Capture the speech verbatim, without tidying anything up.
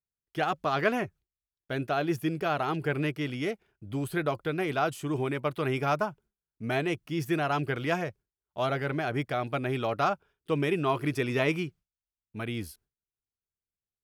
क्या आप पागल हैं? पैंतालीस दिन का आराम करने के लिए दूसरे डॉक्टर ने इलाज शुरू होने पर तो नहीं कहा था। मैंने इक्कीस दिन आराम कर लिया है और अगर मैं अभी काम पर नहीं लौटा तो मेरी नौकरी चली जाएगी। मरीज